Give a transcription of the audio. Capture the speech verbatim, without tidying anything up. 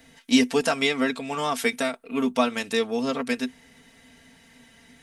Y después también ver cómo nos afecta grupalmente. Vos de repente